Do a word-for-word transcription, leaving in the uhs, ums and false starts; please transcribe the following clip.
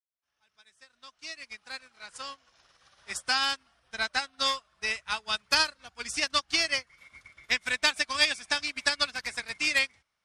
Al parecer no quieren entrar en razón, están tratando de aguantar, la policía no quiere enfrentarse con ellos, están invitándoles a que se retiren.